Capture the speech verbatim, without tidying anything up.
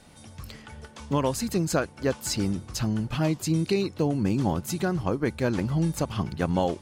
俄羅斯證實日前曾派戰機到美俄之間海域嘅領空執行任務。